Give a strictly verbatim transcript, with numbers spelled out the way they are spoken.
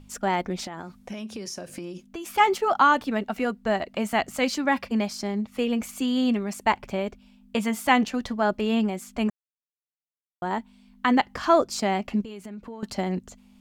squared, Michelle. Thank you, Sophie. The central argument of your book is that social recognition, feeling seen and respected, is as central to well-being as things were, and that culture can be as important.